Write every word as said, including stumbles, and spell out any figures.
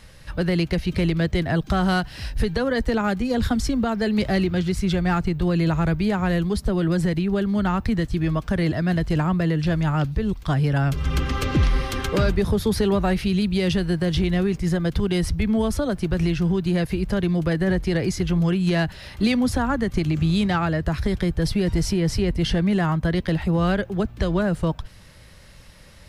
وذلك في كلمة ألقاها في الدورة العادية الخمسين بعد المئة لمجلس جامعة الدول العربية على المستوى الوزاري والمنعقدة بمقر الأمانة العامة للجامعة بالقاهرة. وبخصوص الوضع في ليبيا، جدد الجناوي التزام تونس بمواصلة بذل جهودها في إطار مبادرة رئيس الجمهورية لمساعدة الليبيين على تحقيق التسوية السياسية الشاملة عن طريق الحوار والتوافق.